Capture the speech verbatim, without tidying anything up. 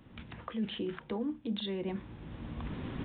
включи том и джерри